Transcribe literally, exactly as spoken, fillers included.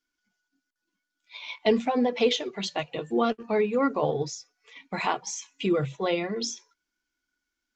And from the patient perspective, what are your goals? Perhaps fewer flares,